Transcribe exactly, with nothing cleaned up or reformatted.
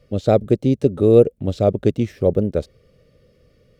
مسابقتی تہٕ غٲر مسابقتی شعبن دستہٕ۔